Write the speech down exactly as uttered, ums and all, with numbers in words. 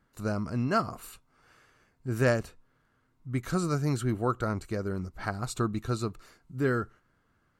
them enough that because of the things we've worked on together in the past, or because of their